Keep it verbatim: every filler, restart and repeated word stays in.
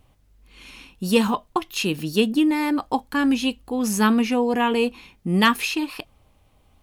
Jeho oči v jediném okamžiku zamžouraly na všech